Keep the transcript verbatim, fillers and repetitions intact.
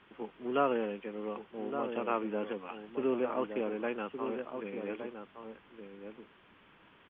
မူလကကျွန်တော်တို့ဟိုမှတ်ထားပြီးသားဖြစ်ပါသူတို့လည်းအောက်ဆရာတွေလိုက်နာဆောင်ရွက်အောက်ဆရာတွေလိုက်နာဆောင်ရွက်တယ်လို့